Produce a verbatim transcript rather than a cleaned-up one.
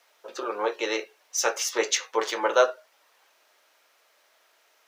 capítulo nueve quedé satisfecho, porque en verdad